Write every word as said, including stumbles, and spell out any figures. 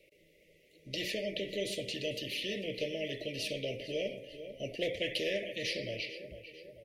Différentes causes sont identifiées, notamment les conditions d'emploi, emploi précaire et chômage.